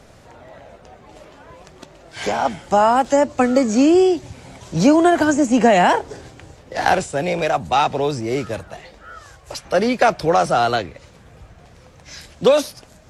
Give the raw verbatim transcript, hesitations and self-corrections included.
क्या बात है पंडित जी, ये हुनर कहाँ से सीखा यार? यार सनी, मेरा बाप रोज यही करता है, बस तरीका थोड़ा सा अलग है। दोस्त,